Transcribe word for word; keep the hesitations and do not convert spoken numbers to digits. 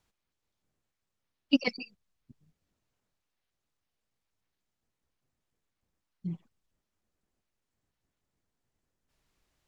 ठीक है ठीक है।